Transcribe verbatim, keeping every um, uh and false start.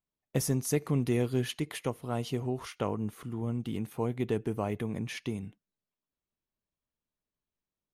Es sind sekundäre stickstoffreiche Hochstaudenfluren, die infolge der Beweidung entstehen.